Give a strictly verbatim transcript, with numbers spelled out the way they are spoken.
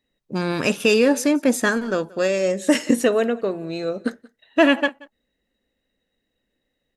Mm, es que yo estoy empezando, pues, sé bueno conmigo.